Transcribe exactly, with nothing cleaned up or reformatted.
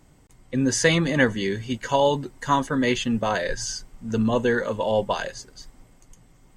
In the same interview, he called confirmation bias "the mother of all biases".